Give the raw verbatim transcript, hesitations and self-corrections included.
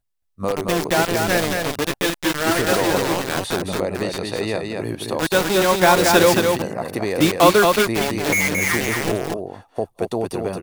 Mörk. Det ska solen började visa sig igen över huvudstaden. The other thirteen hoppet återvände.